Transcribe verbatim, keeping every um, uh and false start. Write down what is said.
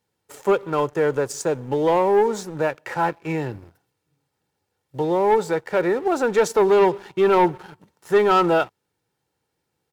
footnote there that said blows that cut in. Blows that cut in. It wasn't just a little, you know, thing on the